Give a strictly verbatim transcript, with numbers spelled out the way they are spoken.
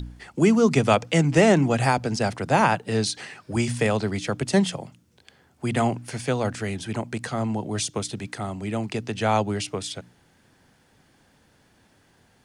We will give up. And then what happens after that is we fail to reach our potential. We don't fulfill our dreams. We don't become what we're supposed to become. We don't get the job we were supposed to.